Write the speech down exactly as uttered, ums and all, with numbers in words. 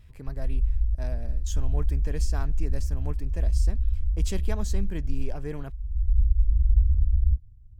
che magari eh, sono molto interessanti e destano molto interesse, e cerchiamo sempre di avere una